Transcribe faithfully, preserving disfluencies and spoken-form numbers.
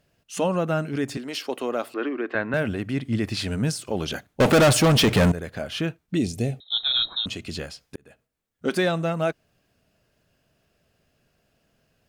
Sonradan üretilmiş fotoğrafları üretenlerle bir iletişimimiz olacak. Operasyon çekenlere karşı biz de çekeceğiz dedi. Öte yandan